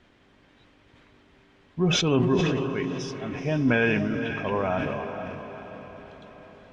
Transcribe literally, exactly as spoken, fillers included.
Russell abruptly quits, and he and Mary move to Colorado.